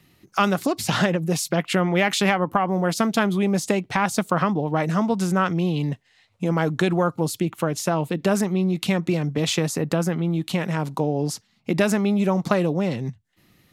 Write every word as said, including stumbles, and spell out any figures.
On the flip side of this spectrum, we actually have a problem where sometimes we mistake passive for humble, right? And humble does not mean, you know, my good work will speak for itself. It doesn't mean you can't be ambitious. It doesn't mean you can't have goals. It doesn't mean you don't play to win.